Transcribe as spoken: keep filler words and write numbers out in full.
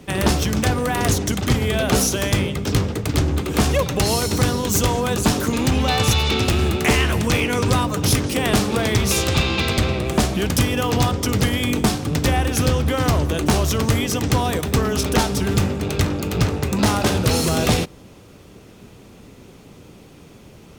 And you never asked to be a saint. Your boyfriend was always the coolest and a winner of a chicken race. You didn't want to be daddy's little girl. That was the reason for your first tattoo. Not a nobody.